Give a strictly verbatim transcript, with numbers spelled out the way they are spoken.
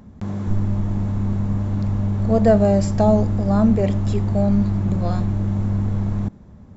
кодовое стал ламбер ticon два